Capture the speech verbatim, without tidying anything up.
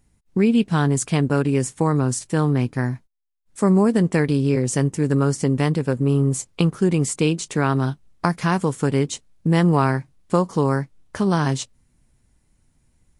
Ritipan is Cambodia's foremost filmmaker. For more than thirty years and through the most inventive of means, including stage drama, archival footage, memoir, folklore, collage,